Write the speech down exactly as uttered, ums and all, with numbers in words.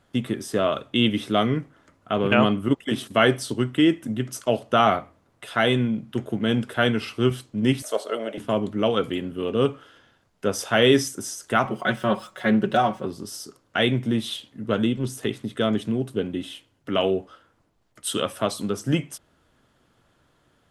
Antike ist ja ewig lang, aber wenn Ja. man wirklich weit zurückgeht, gibt es auch da kein Dokument, keine Schrift, nichts, was irgendwie die Farbe Blau erwähnen würde. Das heißt, es gab auch einfach keinen Bedarf. Also es ist eigentlich überlebenstechnisch gar nicht notwendig, Blau zu erfassen. Und das liegt